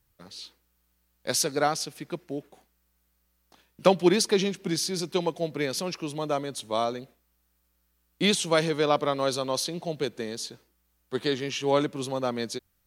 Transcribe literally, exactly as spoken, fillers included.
Essa graça fica pouco. Então, por isso que a gente precisa ter uma compreensão de que os mandamentos valem. Isso vai revelar para nós a nossa incompetência, porque a gente olha para os mandamentos e